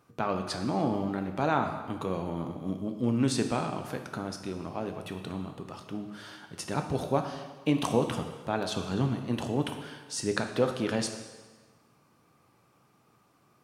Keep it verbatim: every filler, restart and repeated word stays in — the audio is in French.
Paradoxalement, on n'en est pas là encore. On, on, on ne sait pas, en fait, quand est-ce qu'on aura des voitures autonomes un peu partout, et cetera. Pourquoi? Entre autres, pas la seule raison, mais entre autres, c'est des capteurs qui restent